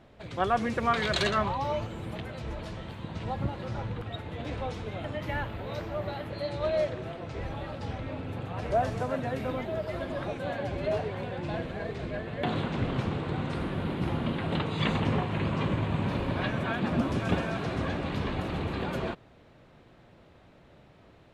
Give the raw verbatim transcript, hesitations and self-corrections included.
वाला मिनट मार कर देगा